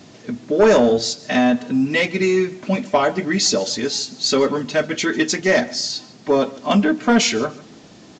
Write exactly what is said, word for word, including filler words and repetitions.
It boils at negative zero point five degrees Celsius, so at room temperature it's a gas. But under pressure,